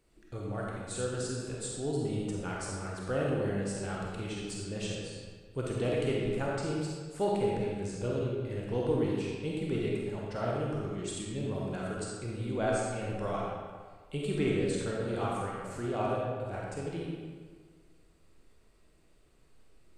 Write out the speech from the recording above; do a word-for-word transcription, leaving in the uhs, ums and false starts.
of marketing services that schools need to maximize brand awareness and application submissions. With their dedicated account teams, full campaign visibility, and a global reach, Incubata can help drive and improve your student enrollment efforts in the U S and abroad. Incubata is currently offering a free audit of activity